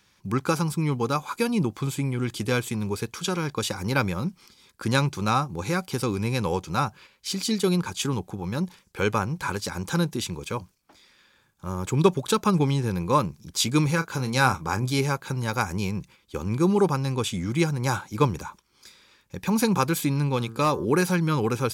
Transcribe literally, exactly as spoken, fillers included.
물가 상승률보다 확연히 높은 수익률을 기대할 수 있는 곳에 투자를 할 것이 아니라면 그냥 두나 뭐 해약해서 은행에 넣어두나 실질적인 가치로 놓고 보면 별반 다르지 않다는 뜻인 거죠. 어, 좀 더 복잡한 고민이 되는 건 지금 해약하느냐 만기에 해약하느냐가 아닌 연금으로 받는 것이 유리하느냐 이겁니다. 평생 받을 수 있는 거니까 오래 살면 오래 살